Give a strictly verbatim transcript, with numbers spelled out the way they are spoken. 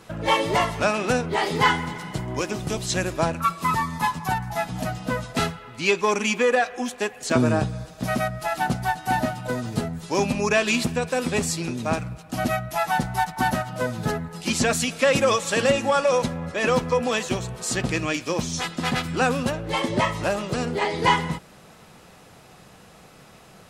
La, la, la, la, la, la. Puede usted observar. Diego Rivera, usted sabrá, fue un muralista tal vez sin par. Quizás Siqueiro se le igualó, pero como ellos sé que no hay dos. La, la, la, la, la, la, la.